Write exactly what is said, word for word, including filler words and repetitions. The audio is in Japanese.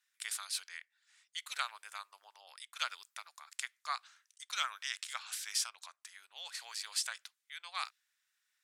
計算書でいくらの値段のものをいくらで売ったのか、結果いくらの利益が発生したのかっていうのを表示をしたいというのが